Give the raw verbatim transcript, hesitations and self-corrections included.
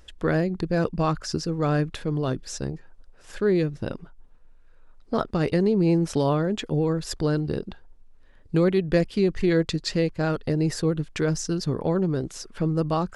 bragged about boxes arrived from Leipzig, three of them. Not by any means large or splendid. Nor did Becky appear to take out any sort of dresses or ornaments from the box